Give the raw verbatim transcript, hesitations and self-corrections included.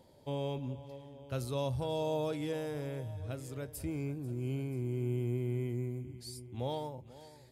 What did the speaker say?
قضاهای حضرتی است. ما